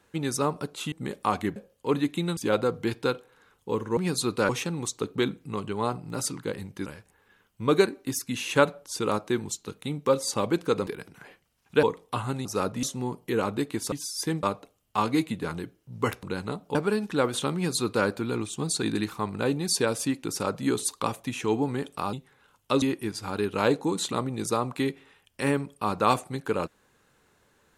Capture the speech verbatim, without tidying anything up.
نظام اچھی میں آگے بڑھے اور یقیناً زیادہ بہتر اور روشن مستقبل نوجوان نسل کا انتظار ہے، مگر اس کی شرط صراط مستقیم پر ثابت قدم رہنا ہے اور آہنی آزادی و ارادے کے ساتھ سمت آگے کی جانب بڑھتا رہنا۔ رہبر انقلاب اسلامی حضرت آیت اللہ عثمان سید علی خامنہئی نے سیاسی، اقتصادی اور ثقافتی شعبوں میں اظہار رائے کو اسلامی نظام کے اہم اہداف میں قرار دیا۔